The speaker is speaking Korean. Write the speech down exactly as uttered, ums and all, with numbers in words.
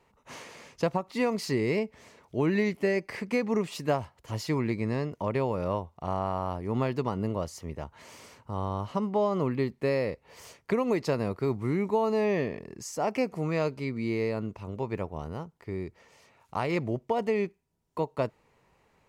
자, 박지영 씨. 올릴 때 크게 부릅시다. 다시 올리기는 어려워요. 아, 요 말도 맞는 것 같습니다. 어, 한 번 올릴 때 그런 거 있잖아요. 그 물건을 싸게 구매하기 위한 방법이라고 하나? 그 아예 못 받을 것 같